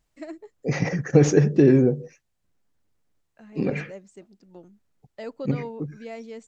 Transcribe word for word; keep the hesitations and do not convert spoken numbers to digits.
Com certeza. Ai, Mas, deve ser muito bom. Eu, quando eu viajei